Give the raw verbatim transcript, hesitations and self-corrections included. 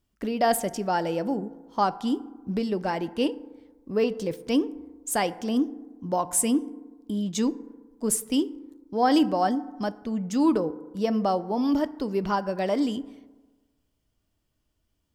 ಕ್ರೀಡಾ ಸಚಿವಾಲಯವು ಹಾಕಿ, ಬಿಲ್ಲುಗಾರಿಕೆ, weightlifting, cycling, boxing, ಈಜು, ಕುಸ್ತಿ, ವಾಲಿಬಾಲ್ ಮತ್ತು ಜೂಡೋ ಎಂಬ ಒಂಬತ್ತು ವಿಭಾಗಗಳಲ್ಲಿ